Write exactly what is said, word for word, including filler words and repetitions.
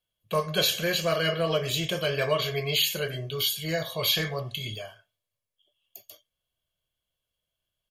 Poc després va rebre la visita del llavors ministre d'Indústria José Montilla.